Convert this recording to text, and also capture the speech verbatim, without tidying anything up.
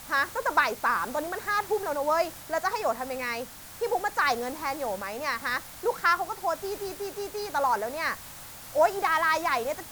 ฮะตั้งแต่บ่ายสามตอนนี้มันห้าทุ่มแล้วนะเว้ยแล้วจะให้โยทำยังไงพี่พุกมาจ่ายเงินแทนโยไหมเนี่ยฮะลูกค้าเขาก็โทรจี้จี้จี้จี้จี้ตลอดแล้วเนี่ยโอ้ยอีดาราใหญ่เนี่ยจะ